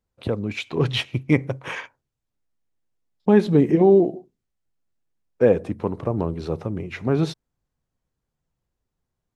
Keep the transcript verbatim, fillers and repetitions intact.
aqui a noite todinha. Mas bem, eu. É, tem pano pra manga, exatamente. Mas assim,